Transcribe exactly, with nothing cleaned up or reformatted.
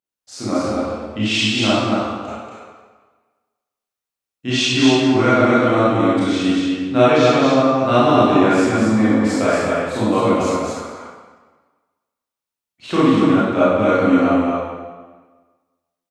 姿が一式なくなった。意識をグラグラグラと移し、慣れしま生ので休む目を伝え、その場がさか。一人になった村上は、